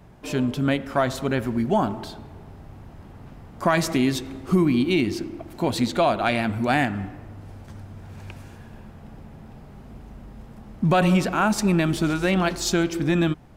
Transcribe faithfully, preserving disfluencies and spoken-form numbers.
To make Christ whatever we want. Christ is who he is. Of course, he's God. I am who I am. But he's asking them so that they might search within them